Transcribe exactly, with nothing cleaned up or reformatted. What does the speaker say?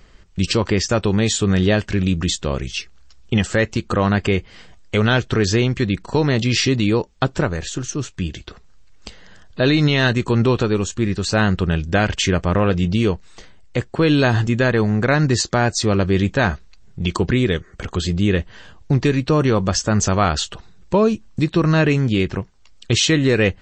di ciò che è stato omesso negli altri libri storici. In effetti, Cronache è un altro esempio di come agisce Dio attraverso il suo Spirito. La linea di condotta dello Spirito Santo nel darci la parola di Dio è quella di dare un grande spazio alla verità, di coprire, per così dire, un territorio abbastanza vasto, poi di tornare indietro e scegliere